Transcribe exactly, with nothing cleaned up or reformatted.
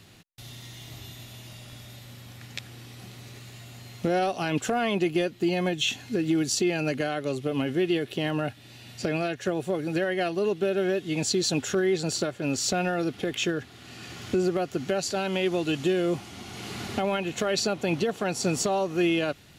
Well, I'm trying to get the image that you would see on the goggles, but my video camera is having a lot of trouble focusing. There I got a little bit of it. You can see some trees and stuff in the center of the picture. This is about the best I'm able to do. I wanted to try something different since all the uh,